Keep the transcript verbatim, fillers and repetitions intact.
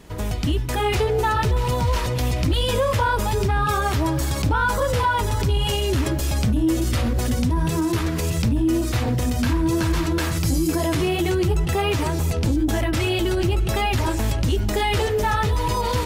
ఇక్కడున్నాను మీరు బాగున్నారా బాగున్నాను నేను నేర్చుకుంటున్నా నేర్చుకుంటున్నా ఉంగర వేలు ఎక్కడ ఉంగర వేలు ఎక్కడ ఇక్కడున్నాను